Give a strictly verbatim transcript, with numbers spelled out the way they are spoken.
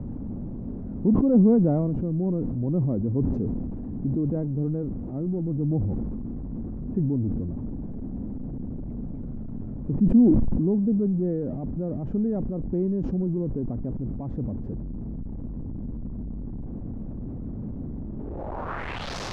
হুট করে হয়ে যায়, অনেক সময় মনে মনে হয় যে হচ্ছে, কিন্তু ওটা এক ধরনের আমি বলবো যে মোহ, ঠিক বন্ধুত্ব না। তো কিছু লোক দেখবেন যে আপনার আসলেই আপনার পেইনের সময়গুলোতে তাকে আপনার পাশে পাচ্ছেন।